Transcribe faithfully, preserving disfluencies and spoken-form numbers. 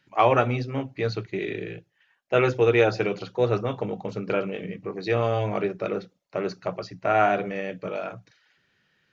ahora mismo pienso que tal vez podría hacer otras cosas, ¿no? Como concentrarme en mi profesión, ahorita tal vez, tal vez capacitarme para